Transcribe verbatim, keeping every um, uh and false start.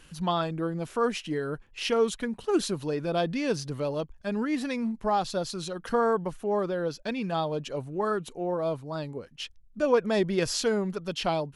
mind during the first year shows conclusively that ideas develop and reasoning processes occur before there is any knowledge of words or of language, though it may be assumed that the child